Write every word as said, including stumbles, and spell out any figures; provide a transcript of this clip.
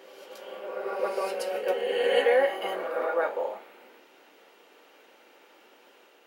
We're going to pick up Leader and Rebel.